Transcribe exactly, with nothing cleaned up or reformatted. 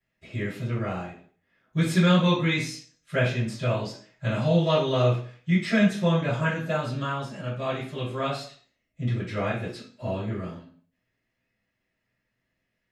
Here for the ride. With some elbow grease, fresh installs, and a whole lot of love, you transformed one hundred thousand miles and a body full of rust into a drive that's all your own.